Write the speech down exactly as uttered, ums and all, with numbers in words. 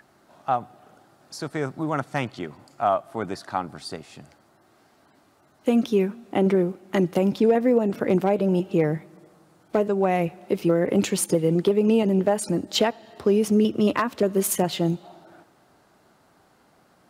Uh, Sophia, we want to thank you uh, for this conversation. Thank you, Andrew, and thank you everyone for inviting me here. By the way, if you're interested in giving me an investment check, please meet me after this session.